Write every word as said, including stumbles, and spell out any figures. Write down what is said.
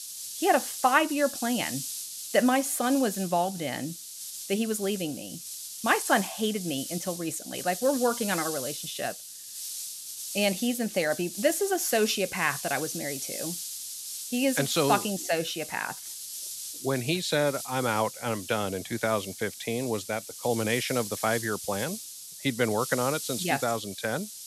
He had a five-year plan that my son was involved in, that he was leaving me. My son hated me until recently. Like, we're working on our relationship, and he's in therapy. This is a sociopath that I was married to. He is and a so, fucking sociopath. When he said, I'm out and I'm done in two thousand fifteen, was that the culmination of the five-year plan? He'd been working on it since yes. two thousand ten?